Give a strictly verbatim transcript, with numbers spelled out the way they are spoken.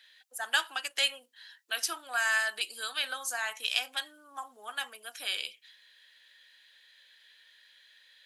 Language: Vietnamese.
giám đốc marketing. Nói chung là định hướng về lâu dài thì em vẫn mong muốn là mình có thể